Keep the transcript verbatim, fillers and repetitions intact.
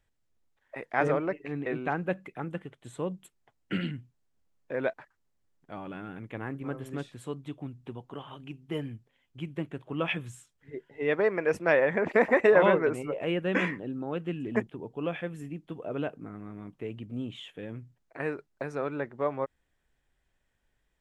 عايز فاهم؟ اقول لك لان انت ال... عندك عندك اقتصاد. لا. اه لا، انا أنا كان عندي ما ماده اسمها مش اقتصاد، دي كنت بكرهها جدا جدا، كانت كلها حفظ. هي هي باين من اسمها يعني. هي باين اه من يعني اسمها. هي هي دايما المواد اللي اللي بتبقى كلها حفظ دي بتبقى لا، ما, ما, ما بتعجبنيش، فاهم؟ عايز عايز اقول لك بقى